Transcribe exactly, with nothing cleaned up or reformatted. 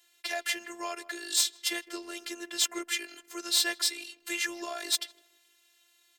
Captioned eroticas. Check the link in the description for the sexy visualized